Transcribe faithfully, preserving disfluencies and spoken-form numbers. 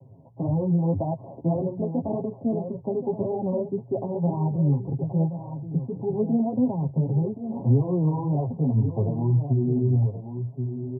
Pravý života. Já ale myslíte paradoxně na školu poprvé na letišti, ale v rádiu, protože ty jsi původně moderátor, víš? Jo, jo, já jsem podavující.